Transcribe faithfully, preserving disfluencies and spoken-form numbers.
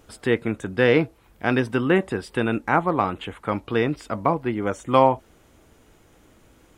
was taken today and is the latest in an avalanche of complaints about the U S law